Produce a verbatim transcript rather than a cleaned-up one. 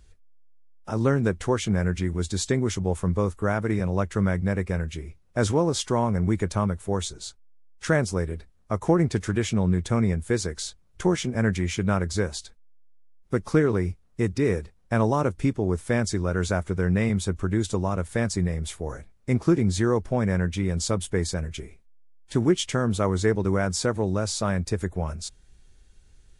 I learned that torsion energy was distinguishable from both gravity and electromagnetic energy, as well as strong and weak atomic forces. Translated, according to traditional Newtonian physics, torsion energy should not exist. But clearly, it did, and a lot of people with fancy letters after their names had produced a lot of fancy names for it, including zero-point energy and subspace energy. To which terms I was able to add several less scientific ones.